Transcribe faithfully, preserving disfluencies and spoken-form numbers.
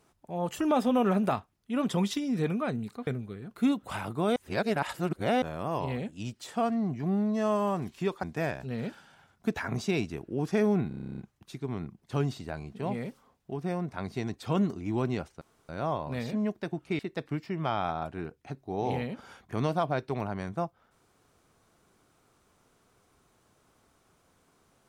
어, 출마 선언을 한다. 이러면 정치인이 되는 거 아닙니까? 되는 거예요? 그 과거에 대학에 나서요. 예. 이천육 년 기억한데 네. 그 당시에 이제 오세훈 지금은 전 시장이죠. 예. 오세훈 당시에는 전 의원이었어요. 네. 십육 대 국회 칠 대 불출마를 했고 예. 변호사 활동을 하면서